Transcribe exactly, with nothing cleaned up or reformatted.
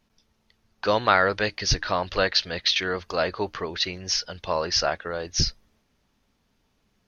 Gum arabic is a complex mixture of glycoproteins and polysaccharides.